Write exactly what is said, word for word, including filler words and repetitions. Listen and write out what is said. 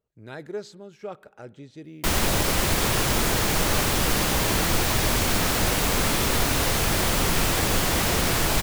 نائگرس منٛز چھُ اکھ الجیرِیٲیی